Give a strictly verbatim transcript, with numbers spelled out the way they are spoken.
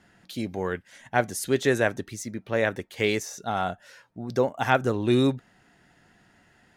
keyboard. I have the switches, I have the P C B plate, I have the case. Uh, we don't have the lube.